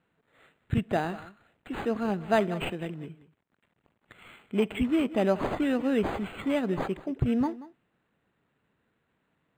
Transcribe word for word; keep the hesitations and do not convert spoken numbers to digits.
Plus tard, tu seras un vaillant chevalier. » L'écuyer est alors si heureux et si fier de ses compliments